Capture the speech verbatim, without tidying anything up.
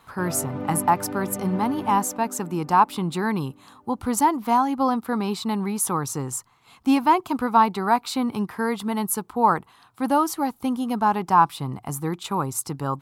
person, as experts in many aspects of the adoption journey, will present valuable information and resources. The event can provide direction, encouragement, and support for those who are thinking about adoption as their choice to build